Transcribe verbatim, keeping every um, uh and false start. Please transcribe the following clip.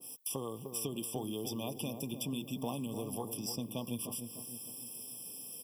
for thirty-four years. I mean, I can't think of too many people I know that have worked for the same company for